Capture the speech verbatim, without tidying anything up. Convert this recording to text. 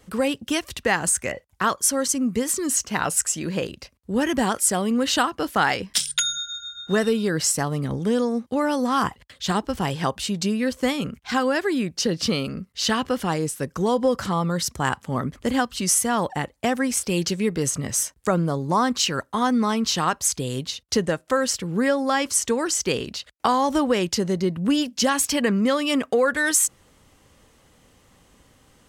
Great gift basket. Outsourcing business tasks you hate. What about selling with Shopify? Whether you're selling a little or a lot, Shopify helps you do your thing, however you cha-ching. Shopify is the global commerce platform that helps you sell at every stage of your business. From the launch your online shop stage to the first real-life store stage, all the way to the did we just hit a million orders